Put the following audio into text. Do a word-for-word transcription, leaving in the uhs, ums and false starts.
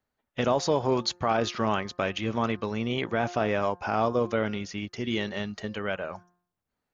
It also holds prized drawings by Giovanni Bellini, Raphael, Paolo Veronese, Titian and Tintoretto.